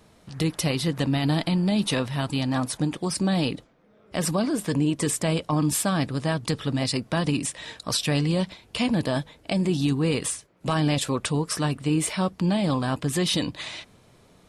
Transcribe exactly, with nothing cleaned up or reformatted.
dictated the manner and nature of how the announcement was made. As well as the need to stay on side with our diplomatic buddies, Australia, Canada and the U S. Bilateral talks like these help nail our position